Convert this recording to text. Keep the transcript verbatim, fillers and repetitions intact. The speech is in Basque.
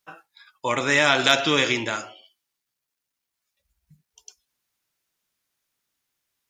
ordea, aldatu egin da.